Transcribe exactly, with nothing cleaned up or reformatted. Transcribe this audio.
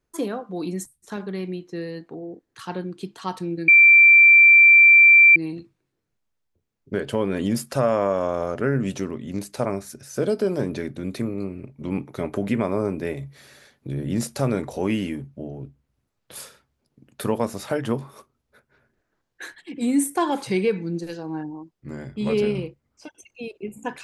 하세요? 뭐 인스타그램이든 뭐 다른 기타 등등. 네. 네, 저는 인스타를 위주로 인스타랑 스- 스레드는 이제 눈팅 눈 그냥 보기만 하는데 이제 인스타는 거의 뭐 들어가서 살죠. 인스타가 되게 문제잖아요. 네, 맞아요. 이게 솔직히 인스타